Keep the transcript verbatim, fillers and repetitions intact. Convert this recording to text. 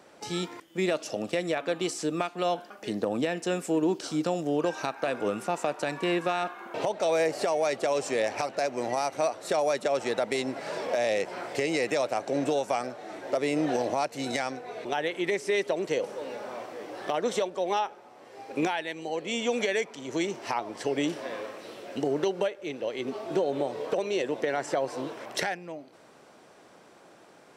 為了重現這個歷史脈絡，屏東縣政府如啟動侮辱客家文化發展計劃。學校嘅校外教學、客家文化校外教學，特別誒田野調查工作坊，特別文化體驗。我哋一直寫總條，假如想講啊，我哋冇利用嘅機會行出嚟，冇都不引到引落寞，當面都變咗消失。乾隆。